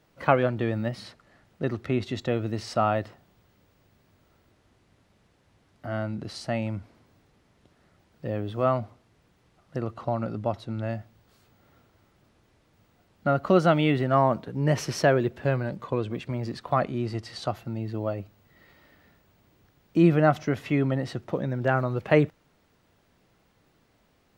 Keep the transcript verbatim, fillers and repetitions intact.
Carry on doing this. Little piece just over this side. And the same there as well. Little corner at the bottom there. Now the colours I'm using aren't necessarily permanent colours, which means it's quite easy to soften these away. Even after a few minutes of putting them down on the paper,